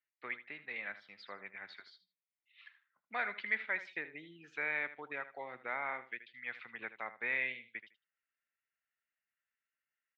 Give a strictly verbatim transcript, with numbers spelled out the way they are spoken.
Tô entendendo, assim, sua linha de raciocínio. Mano, o que me faz feliz é poder acordar, ver que minha família tá bem, ver que